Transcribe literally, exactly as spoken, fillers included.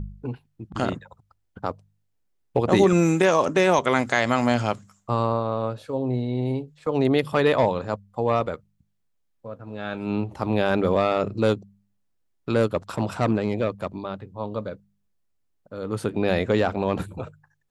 ครัดีบครับปกติแล้วคุณได้ออกได้ออกกำลังกายบ้างไหมครับเอ่อช่วงนี้ช่วงนี้ไม่ค่อยได้ออกเลยครับเพราะว่าแบบพอทำงานทำงานแบบว่าเลิกเลิกกับค่ำๆอะไรเงี้ยก็กลับมาถึงห้องก็แบบเออรู้สึกเหนื่อยก็อยากนอน